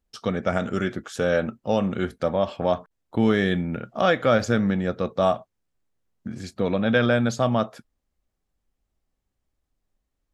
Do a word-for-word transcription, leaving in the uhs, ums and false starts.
uskoni tähän yritykseen on yhtä vahva kuin aikaisemmin, ja tota, siis tuolla on edelleen ne samat